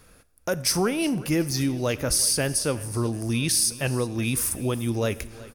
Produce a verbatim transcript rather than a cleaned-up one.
a dream gives you like a sense of release and relief when you like